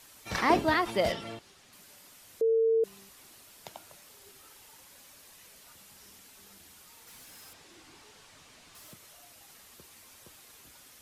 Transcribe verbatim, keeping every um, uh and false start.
Eyeglasses.